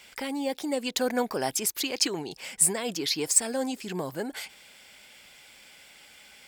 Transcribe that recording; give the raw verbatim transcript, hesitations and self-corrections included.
Kaniaki na wieczorną kolację z przyjaciółmi. Znajdziesz je w salonie firmowym